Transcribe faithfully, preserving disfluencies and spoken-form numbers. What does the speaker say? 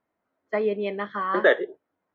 ใจเย็นๆนะคะตั้งแต่ที่